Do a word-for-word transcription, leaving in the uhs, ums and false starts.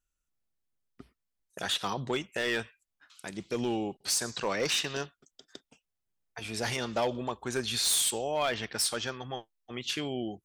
Acho que é uma boa ideia. Ali pelo centro-oeste, né? Às vezes arrendar alguma coisa de soja, que a soja normalmente o,